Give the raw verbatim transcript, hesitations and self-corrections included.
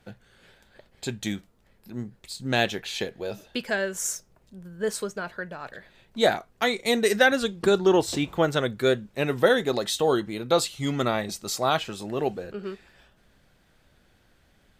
to do magic shit with. Because this was not her daughter. Yeah, I and that is a good little sequence and a good and a very good like story beat. It does humanize the slashers a little bit. Mm-hmm.